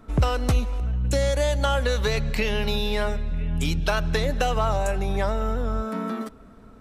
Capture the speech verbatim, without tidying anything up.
तेरे नाल वेखणियां ईदां ते दवालियां।